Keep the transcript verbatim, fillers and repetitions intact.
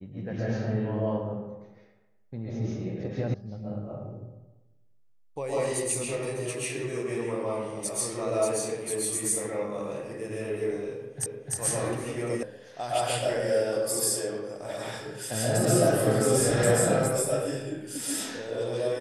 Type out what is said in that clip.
di versione nuova. Quindi sì, sì, effettivamente. Poi sicuramente non ci vedo meno mani a scrollare sempre su Instagram e vedere le solite video hashtag Colosseo. Questi sono stati